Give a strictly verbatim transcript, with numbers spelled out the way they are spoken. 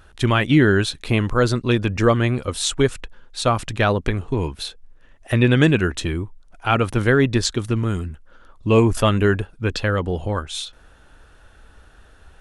To my ears came presently the drumming of swift, soft-galloping hooves, and in a minute or two, out of the very disk of the moon, low thundered the terrible horse.